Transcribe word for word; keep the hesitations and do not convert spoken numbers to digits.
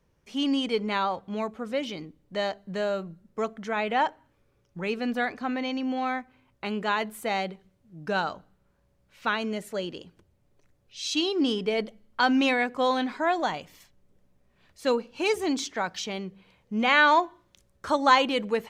He needed now more provision. The, the brook dried up, ravens aren't coming anymore, and God said, go, find this lady. She needed a miracle in her life. So his instruction now collided with